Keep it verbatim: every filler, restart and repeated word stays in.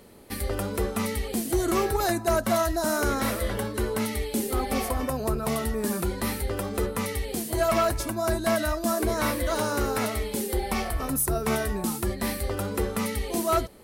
Dirumwe tatana akufamba mwana wa mina ya wachuma ilela mwananga amsabeni